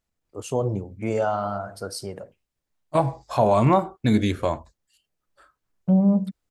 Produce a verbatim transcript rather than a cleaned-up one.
比如说纽约啊这些的。哦，好玩吗？那个地方？嗯。